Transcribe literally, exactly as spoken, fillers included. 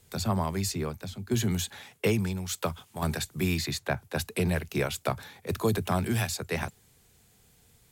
samaa visioa. Tässä on kysymys ei minusta, vaan tästä biisistä, tästä energiasta, että koitetaan yhdessä tehdä